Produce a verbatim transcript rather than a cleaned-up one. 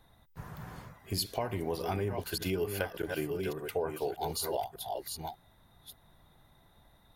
His party was unable to deal effectively with the rhetorical onslaught.